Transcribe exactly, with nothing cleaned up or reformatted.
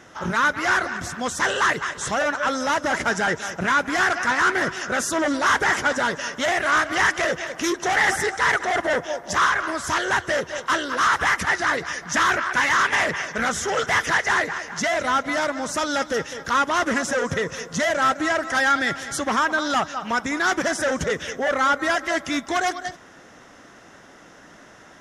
রাবিয়ার মুসাল্লায় স্বয়ং আল্লাহ দেখা যায়, রাবিয়ার কায়ামে রাসূলুল্লাহ দেখা যায়। এই রাবিয়াকে কি করে স্বীকার করব? যার মুসাল্লাতে আল্লাহ দেখা যায়, যার কায়ামে রাসূল দেখা যায়, যে রাবিয়ার মুসাল্লাতে কাবা ভেসে উঠে, যে রাবিয়ার কায়ামে সুবহানাল্লাহ মদিনা ভেসে উঠে, ও রাবিয়াকে কি করে